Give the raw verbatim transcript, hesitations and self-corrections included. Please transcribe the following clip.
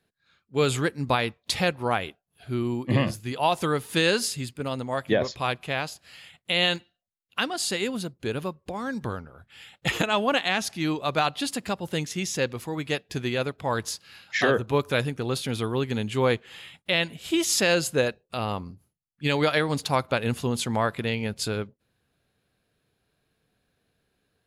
was written by Ted Wright, who mm-hmm. is the author of Fizz. He's been on the Marketing yes. Book podcast. And I must say it was a bit of a barn burner. And I want to ask you about just a couple things he said before we get to the other parts sure. of the book that I think the listeners are really going to enjoy. And he says that, um, you know, we, everyone's talked about influencer marketing. It's a